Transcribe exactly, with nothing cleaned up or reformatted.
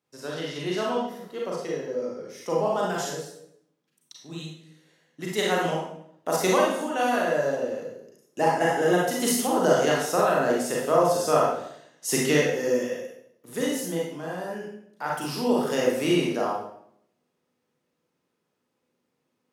C'est ça, j'ai j'ai légèrement bifurqué parce que euh, je tombe en bas de ma chaise. Oui, littéralement. Parce que moi, il faut là, euh, la, la, la, la petite histoire derrière ça, la X F L, c'est ça. C'est que euh, Vince McMahon a toujours rêvé dans